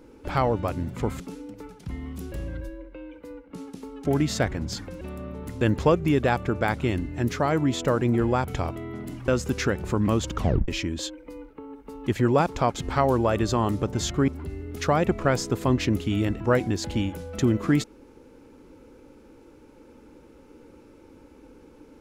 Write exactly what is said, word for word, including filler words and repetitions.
Power button for forty seconds. Then plug the adapter back in and try restarting your laptop. Does the trick for most issues. If your laptop's power light is on but the screen, try to press the function key and brightness key to increase